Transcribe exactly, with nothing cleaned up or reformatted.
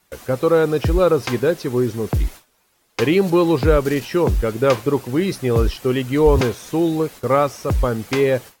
которая начала разъедать его изнутри. Рим был уже обречен, когда вдруг выяснилось, что легионы Суллы, Краса, Помпея